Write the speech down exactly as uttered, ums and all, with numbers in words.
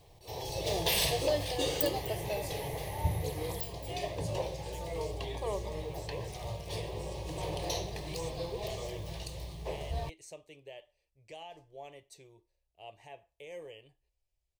It's something that God wanted to um, have Aaron